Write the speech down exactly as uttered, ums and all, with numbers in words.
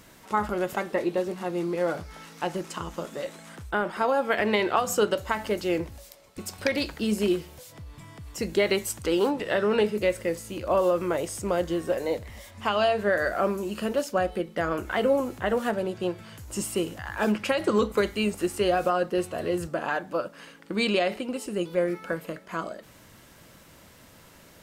apart from the fact that it doesn't have a mirror at the top of it. Um, however, and then also the packaging, it's pretty easy to get it stained. I don't know if you guys can see all of my smudges on it. However, um, you can just wipe it down. I don't, I don't have anything to say. I'm trying to look for things to say about this that is bad, but really, I think this is a very perfect palette.